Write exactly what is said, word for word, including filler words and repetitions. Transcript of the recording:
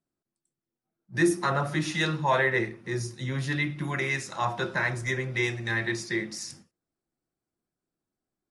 This unofficial holiday is usually two days after Thanksgiving Day in the United States.